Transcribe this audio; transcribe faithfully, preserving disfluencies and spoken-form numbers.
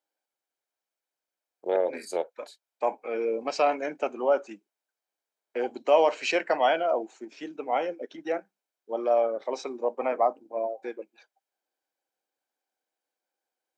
آه ط بالضبط. طب آآ مثلًا أنت دلوقتي آآ بتدوّر في شركة معيّنة أو في field معيّن أكيد يعني، والّا خلاص اللي ربنا يبعته هتقبل بيه؟